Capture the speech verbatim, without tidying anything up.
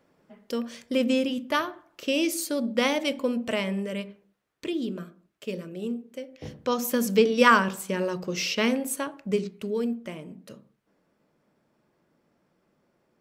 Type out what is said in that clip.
le verità che esso deve comprendere prima che la mente possa svegliarsi alla coscienza del tuo intento.